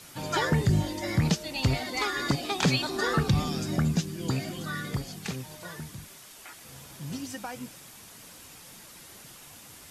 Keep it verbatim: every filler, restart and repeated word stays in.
Diese beiden